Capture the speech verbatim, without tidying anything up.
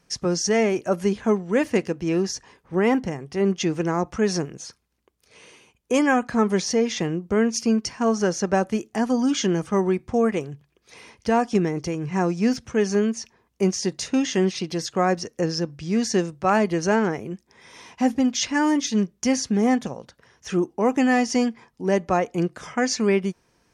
expose of the horrific abuse rampant in juvenile prisons. In our conversation, Bernstein tells us about the evolution of her reporting, documenting how youth prisons, institutions she describes as abusive by design, have been challenged and dismantled through organizing led by incarcerated